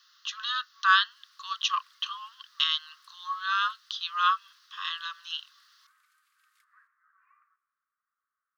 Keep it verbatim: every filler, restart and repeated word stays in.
Julia Tan, Goh Chok Tong, and Gaurav Kiran Palani.